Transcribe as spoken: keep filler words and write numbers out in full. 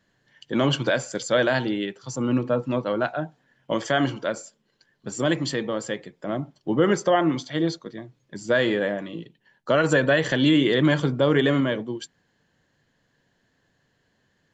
لان هو مش متاثر سواء الاهلي اتخصم منه ثلاث نقط او لا، هو فعلا مش متاثر. بس الزمالك مش هيبقى ساكت تمام، وبيراميدز طبعا مستحيل يسكت. يعني ازاي يعني قرار زي ده يخليه يا اما ياخد الدوري يا اما ما ياخدوش؟